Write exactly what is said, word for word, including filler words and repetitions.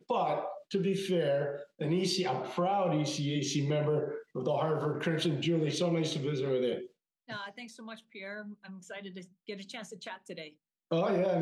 But to be fair, an E C, a proud E C A C member of the Hartford Crimson. Julie, so nice to visit with you. Uh, thanks so much, Pierre. I'm excited to get a chance to chat today. Oh, yeah.